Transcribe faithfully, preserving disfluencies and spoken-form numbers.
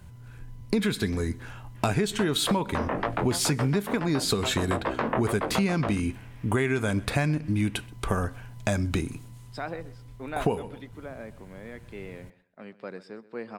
Interestingly, a history of smoking was significantly associated with a T M B greater than ten mut per M B. Quote,